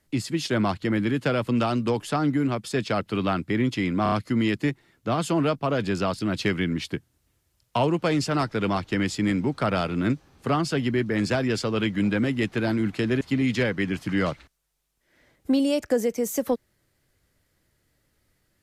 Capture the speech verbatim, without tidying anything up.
İsviçre mahkemeleri tarafından doksan gün hapise çarptırılan Perinçek'in mahkumiyeti daha sonra para cezasına çevrilmişti. Avrupa İnsan Hakları Mahkemesi'nin bu kararının Fransa gibi benzer yasaları gündeme getiren ülkeleri etkileyeceği belirtiliyor. Milliyet gazetesi